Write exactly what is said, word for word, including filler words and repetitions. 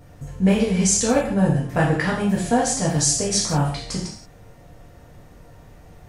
made a historic moment by becoming the first ever spacecraft to